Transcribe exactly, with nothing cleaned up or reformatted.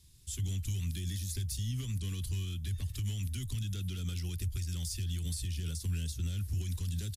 Second tour des législatives. Dans notre département, deux candidates de la majorité présidentielle iront siéger à l'Assemblée nationale pour une candidate